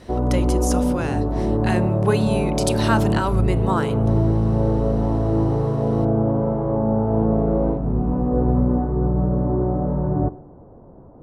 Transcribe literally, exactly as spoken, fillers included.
Updated software. Um, were you? Did you have an album in mind?